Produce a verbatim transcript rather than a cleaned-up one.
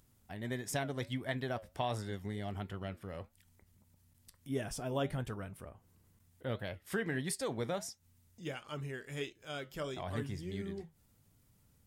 And then it sounded like you ended up positively on Hunter Renfrow. Yes, I like Hunter Renfrow. Okay. Freeman, are you still with us? Yeah, I'm here. Hey, uh, Kelly, oh, I think are he's you... muted.